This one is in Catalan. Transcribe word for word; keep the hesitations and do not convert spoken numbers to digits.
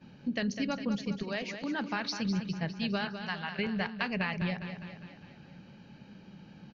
intensiva constitueix una part significativa de la renda agrària.